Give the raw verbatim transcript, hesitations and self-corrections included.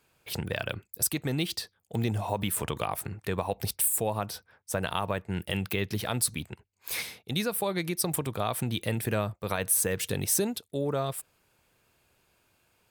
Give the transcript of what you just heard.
werde. Es geht mir nicht um den Hobbyfotografen, der überhaupt nicht vorhat, seine Arbeiten entgeltlich anzubieten. In dieser Folge geht es um Fotografen, die entweder bereits selbstständig sind oder